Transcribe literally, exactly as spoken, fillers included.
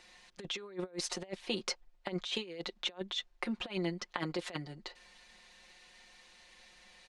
The jury rose to their feet and cheered judge, complainant, and defendant.